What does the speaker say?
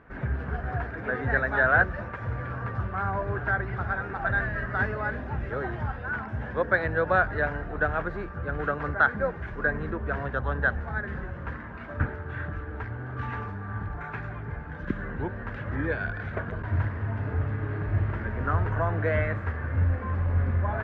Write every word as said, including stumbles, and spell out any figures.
Lagi jalan-jalan. Mau cari makanan-makanan Taiwan. Yoi. Gue pengen coba yang udang apa sih? Yang udang mentah. Hidup. Udang hidup yang loncat-loncat. Wup. Iya. Lagi nongkrong guys.